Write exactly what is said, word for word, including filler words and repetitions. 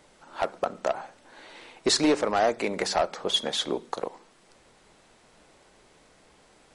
हक बनता है। इसलिए फरमाया कि इनके साथ हुस्न सलूक करो।